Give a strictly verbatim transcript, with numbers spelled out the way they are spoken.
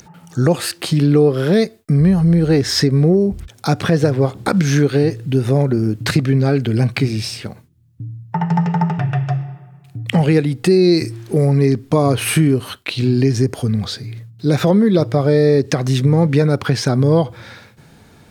lorsqu'il aurait murmuré ces mots après avoir abjuré devant le tribunal de l'Inquisition. En réalité, on n'est pas sûr qu'il les ait prononcés. La formule apparaît tardivement, bien après sa mort,